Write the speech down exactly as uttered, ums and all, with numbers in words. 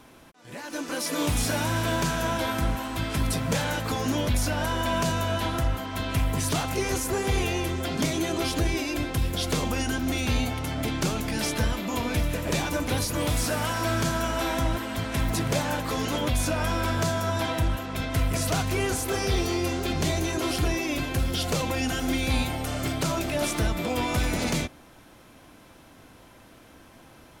Рядом проснуться, в тебя окунуться, и сладкие сны мне не нужны, чтобы на миг быть только с тобой. Рядом проснуться, в тебя окунуться, и сладкие сны мне не нужны, чтобы на миг быть только с тобой.